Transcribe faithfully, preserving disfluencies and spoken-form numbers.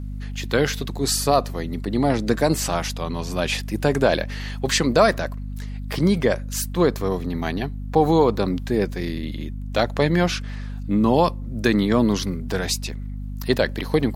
читаешь, что такое саттва, и не понимаешь до конца, что оно значит, и так далее. В общем, давай так. Книга стоит твоего внимания. По выводам ты это и так поймешь, но до нее нужно дорасти. Итак, переходим к